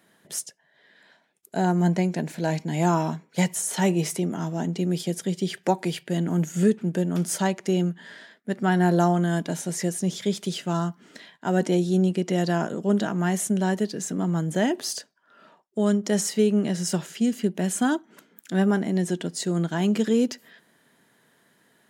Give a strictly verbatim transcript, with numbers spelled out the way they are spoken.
Äh, man denkt dann vielleicht, na ja, jetzt zeige ich es dem aber, indem ich jetzt richtig bockig bin und wütend bin und zeige dem mit meiner Laune, dass das jetzt nicht richtig war. Aber derjenige, der da runter am meisten leidet, ist immer man selbst. Und deswegen ist es auch viel, viel besser, wenn man in eine Situation reingerät,